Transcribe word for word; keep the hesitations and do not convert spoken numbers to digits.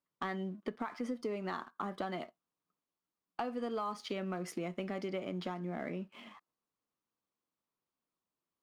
And the practice of doing that, I've done it over the last year mostly. I think I did it in January.